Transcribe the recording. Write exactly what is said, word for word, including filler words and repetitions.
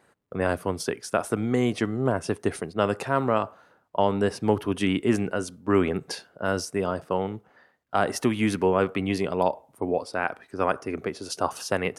on the iPhone six. That's the major, massive difference. Now, the camera on this Moto G isn't as brilliant as the iPhone. Uh, it's still usable. I've been using it a lot for WhatsApp because I like taking pictures of stuff, sending it